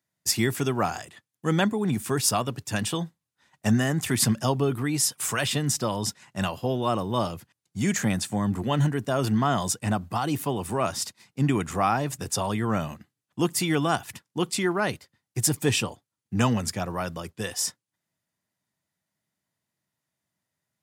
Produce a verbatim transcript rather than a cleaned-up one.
is here for the ride. Remember when you first saw the potential? And then through some elbow grease, fresh installs, and a whole lot of love, you transformed one hundred thousand miles and a body full of rust into a drive that's all your own. Look to your left. Look to your right. It's official. No one's got a ride like this.